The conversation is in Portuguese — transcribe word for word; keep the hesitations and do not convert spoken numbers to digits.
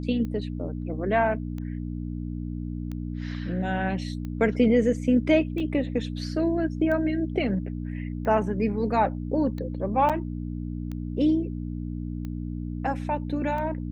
tintas para trabalhar, mas partilhas assim técnicas com as pessoas e ao mesmo tempo estás a divulgar o teu trabalho e a faturar